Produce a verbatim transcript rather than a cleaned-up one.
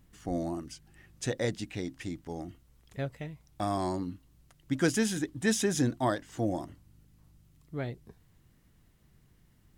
forms to educate people. Okay. Um, because this is this is an art form. Right.